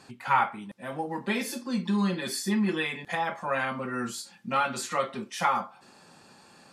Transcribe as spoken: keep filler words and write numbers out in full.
copy. And what we're basically doing is simulating pad parameters non-destructive chop.